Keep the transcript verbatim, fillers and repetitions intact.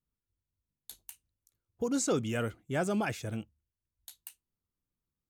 Huɗu sau biyar ya zama ashirin.